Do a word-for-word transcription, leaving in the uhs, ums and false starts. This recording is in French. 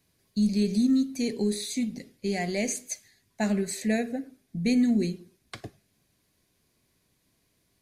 Il est limité au sud et à l'est par le fleuve Benoué.